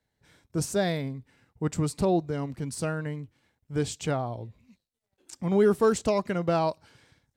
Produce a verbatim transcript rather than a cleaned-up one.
the saying which was told them concerning this child. When we were first talking about